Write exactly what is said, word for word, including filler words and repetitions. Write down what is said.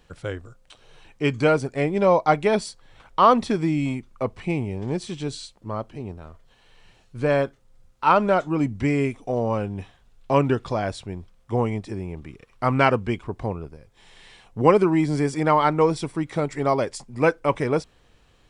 their favor. It doesn't. And, you know, I guess I'm to the opinion, and this is just my opinion now, that I'm not really big on underclassmen going into the N B A. I'm not a big proponent of that. One of the reasons is, you know, I know it's a free country and all that. Let okay, let's